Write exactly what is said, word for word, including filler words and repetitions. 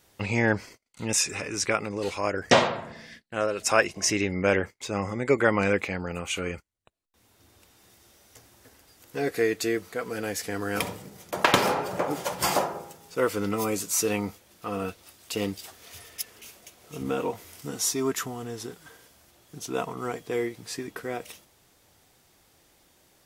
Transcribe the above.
here. This has gotten a little hotter. Now that it's hot, you can see it even better. So let me go grab my other camera and I'll show you. Okay, YouTube, got my nice camera out. Oops. Sorry for the noise, it's sitting on a tin of metal. Let's see, which one is it? It's that one right there, you can see the crack.